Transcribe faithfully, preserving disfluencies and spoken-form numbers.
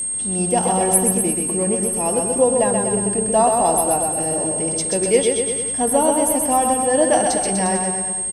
Mide ağrısı gibi kronik sağlık problemleri bugün daha fazla ortaya çıkabilir. Kaza ve sakarlıklara da açık enerji